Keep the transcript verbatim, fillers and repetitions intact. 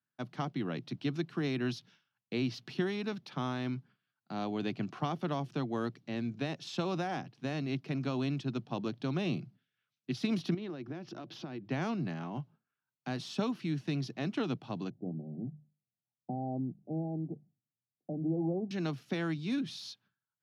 have copyright, to give the creators a period of time uh, where they can profit off their work, and that so that then it can go into the public domain. It seems to me like that's upside down now, as so few things enter the public domain, um, and and the erosion of fair use